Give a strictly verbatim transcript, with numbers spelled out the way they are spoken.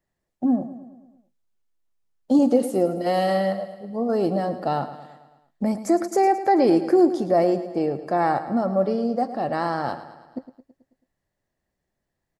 うん。いいですよね。すごいなんか、めちゃくちゃやっぱり空気がいいっていうか、まあ森だから、